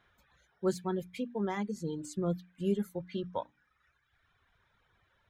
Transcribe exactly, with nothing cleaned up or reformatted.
was one of People magazine's most beautiful people.